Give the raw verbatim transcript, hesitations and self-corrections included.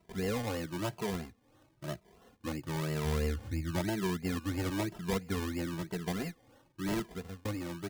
clair euh, de l'accord. Voilà. Donc, euh, c'est évidemment le, le gouvernement qui doit de, il y a une vingtaine d'années, mais le président, il y a un peu